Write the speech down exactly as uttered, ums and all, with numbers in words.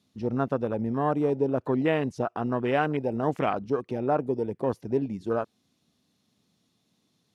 Giornata della memoria e dell'accoglienza a nove anni dal naufragio che al largo delle coste dell'isola